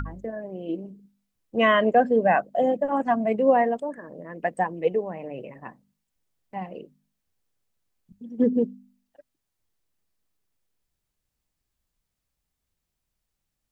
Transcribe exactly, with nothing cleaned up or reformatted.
ช่วงนี้งานก็คือแบบเออก็ทำไปด้วยแล้วก็หางานประจำไปด้วยอะไรอย่างเงี้ยค่ะใช่